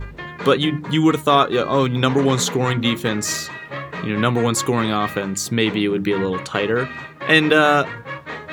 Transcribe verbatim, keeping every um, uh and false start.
But you you would have thought, oh, number one scoring defense, you know, number one scoring offense, maybe it would be a little tighter. And uh,